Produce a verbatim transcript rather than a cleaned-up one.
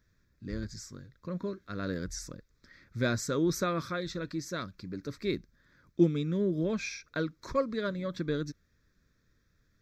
לארץ ישראל. קודם כל, עלה לארץ ישראל. ועשהו שר החיל של הקיסר, קיבל תפקיד. ומינו ראש על כל בירניות שבארץ ישראל.